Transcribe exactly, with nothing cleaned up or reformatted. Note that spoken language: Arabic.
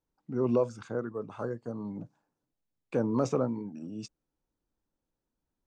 بيقول لفظ خارج ولا حاجة، كان كان مثلا